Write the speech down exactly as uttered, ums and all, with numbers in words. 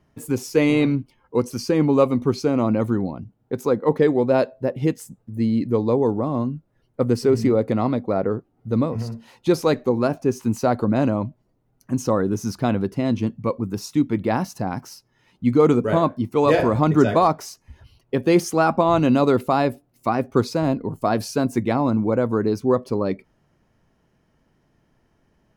it's the same, oh, it's the same eleven percent on everyone. It's like, okay, well, that that hits the the lower rung of the socioeconomic ladder the most. Mm-hmm. Just like the leftists in Sacramento, and sorry, this is kind of a tangent, but with the stupid gas tax, you go to the right. pump, you fill up yeah, for a hundred exactly. bucks. If they slap on another five five percent or five cents a gallon, whatever it is, we're up to like